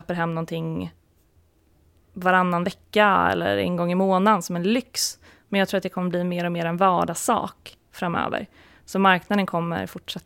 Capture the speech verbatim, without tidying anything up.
köper hem någonting varannan vecka eller en gång i månaden som en lyx. Men jag tror att det kommer bli mer och mer en vardagssak framöver. Så marknaden kommer fortsätta